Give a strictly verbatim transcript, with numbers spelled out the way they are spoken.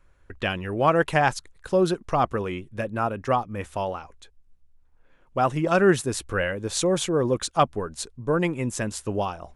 Put down your water cask, close it properly, that not a drop may fall out. While he utters this prayer, the sorcerer looks upwards, burning incense the while.